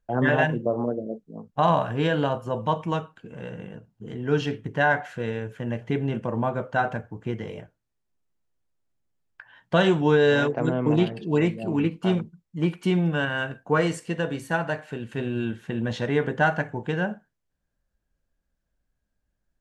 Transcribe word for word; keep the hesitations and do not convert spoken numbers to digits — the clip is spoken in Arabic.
اهم حاجه في فعلا. البرمجه اصلا. اه، هي اللي هتظبط لك آه، اللوجيك بتاعك في في انك تبني البرمجة بتاعتك وكده يعني. طيب، و... اه و- تمام، وليك معاك وليك يعني وليك فاهم. تيم ليك تيم آه، كويس كده بيساعدك في ال- في ال- في المشاريع بتاعتك وكده.